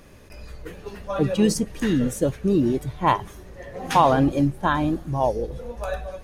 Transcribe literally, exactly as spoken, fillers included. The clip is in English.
A juicy piece of meat hath fallen in thine bowl.